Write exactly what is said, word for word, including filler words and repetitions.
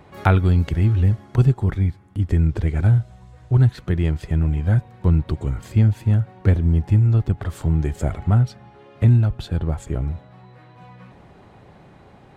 Algo increíble puede ocurrir y te entregará una experiencia en unidad con tu conciencia, permitiéndote profundizar más en la observación.